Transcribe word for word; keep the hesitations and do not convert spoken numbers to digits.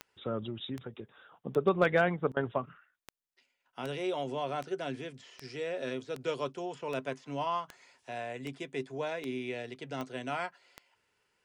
descendu aussi. Fait que, on était toute la gang, c'était bien le fun. André, on va rentrer dans le vif du sujet. Euh, vous êtes de retour sur la patinoire, euh, l'équipe et toi et euh, l'équipe d'entraîneurs.